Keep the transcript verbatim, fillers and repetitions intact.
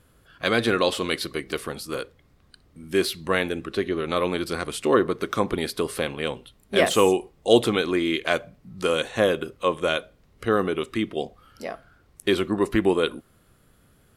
I imagine it also makes a big difference that this brand in particular, not only does it have a story, but the company is still family owned. Yes. And so ultimately at the head of that pyramid of people yeah. is a group of people that